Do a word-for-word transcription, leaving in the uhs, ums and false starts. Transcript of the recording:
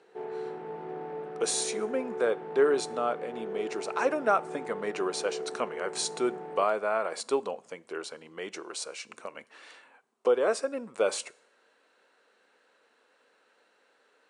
assuming that there is not any major, I do not think a major recession is coming. I've stood by that. I still don't think there's any major recession coming. But as an investor,